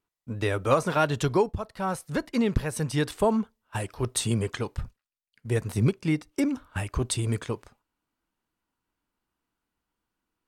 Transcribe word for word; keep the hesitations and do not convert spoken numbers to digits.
Der Börsenradio To Go Podcast wird Ihnen präsentiert vom Heiko Theme Club. Werden Sie Mitglied im Heiko Theme Club.